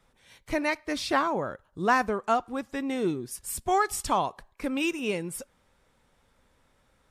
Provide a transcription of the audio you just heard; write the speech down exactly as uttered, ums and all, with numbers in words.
Connect the Shower, lather up with the news, sports talk, comedians,